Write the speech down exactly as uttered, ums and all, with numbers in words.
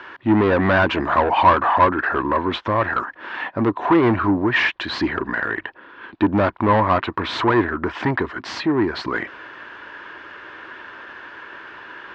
You may imagine how hard-hearted her lovers thought her, and the queen, who wished to see her married, did not know how to persuade her to think of it seriously.